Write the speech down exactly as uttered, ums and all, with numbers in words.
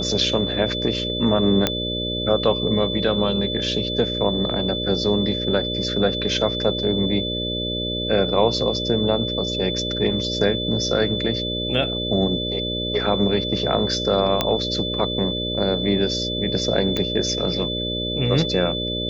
Das ist schon heftig. Man hört auch immer wieder mal eine Geschichte von einer Person, die vielleicht, die es vielleicht geschafft hat, irgendwie äh, raus aus dem Land, was ja extrem selten ist eigentlich. Ja. Und die, die haben richtig Angst, da auszupacken, äh, wie das, wie das eigentlich ist. Also du Mhm. hast ja